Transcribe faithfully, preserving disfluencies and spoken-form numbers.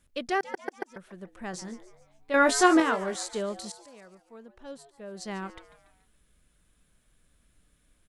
It doesn't matter for the present. There are some hours still to spare before the post goes out.